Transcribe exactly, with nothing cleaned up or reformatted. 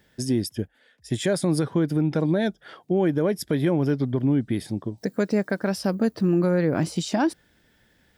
действия. Сейчас он заходит в интернет, ой, давайте споем вот эту дурную песенку. Так вот я как раз об этом говорю. А сейчас